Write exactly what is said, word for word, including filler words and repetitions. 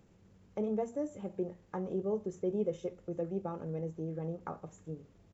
and investors have been unable to steady the ship with a rebound on Wednesday running out of steam